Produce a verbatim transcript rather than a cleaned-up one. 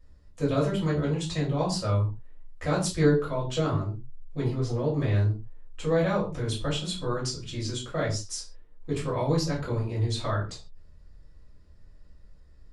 That others might understand also, God's Spirit called John, when he was an old man, to write out those precious words of Jesus Christ's, which were always echoing in his heart.